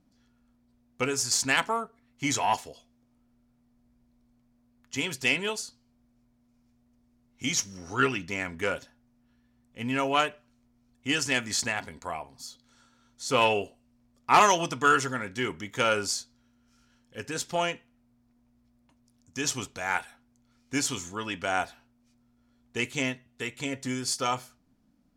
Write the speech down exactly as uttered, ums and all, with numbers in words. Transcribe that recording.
But as a snapper, he's awful. James Daniels, he's really damn good. And you know what? He doesn't have these snapping problems. So, I don't know what the Bears are going to do, because at this point, this was bad. This was really bad. They can't they can't do this stuff.